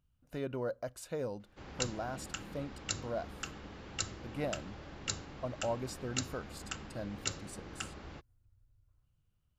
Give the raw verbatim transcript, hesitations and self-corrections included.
Theodora exhaled her last faint breath, again on August thirty-first, ten fifty-six.